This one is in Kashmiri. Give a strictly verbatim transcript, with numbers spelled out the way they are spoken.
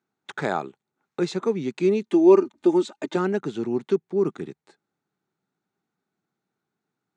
خیال، أسۍ ہٮ۪کو یقینی طور تہنٛز اچانک ضرورتہٕ پوٗرٕ کٔرتھ۔